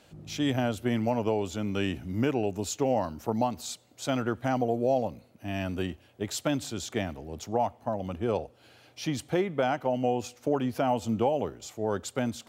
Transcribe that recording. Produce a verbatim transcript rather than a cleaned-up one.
She has been one of those in the middle of the storm for months. Senator Pamela Wallin and the expenses scandal that's rocked Parliament Hill. She's paid back almost forty thousand dollars for expense